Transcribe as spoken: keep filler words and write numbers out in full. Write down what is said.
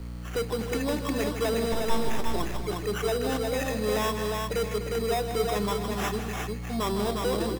Se consume comercialmente en Japón, especialmente en la prefectura de Yamaguchi, Kumamoto,